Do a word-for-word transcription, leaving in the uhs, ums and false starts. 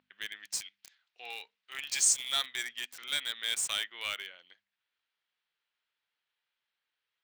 benim için. O öncesinden beri getirilen emeğe saygı var yani.